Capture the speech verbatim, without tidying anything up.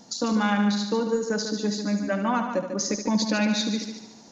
somarmos todas as sugestões da nota, você constrói um subsídio